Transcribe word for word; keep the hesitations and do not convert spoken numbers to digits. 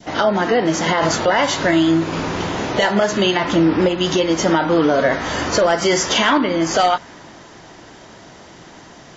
Oh my goodness, I have a splash screen. That must mean I can maybe get into my bootloader. So I just counted and saw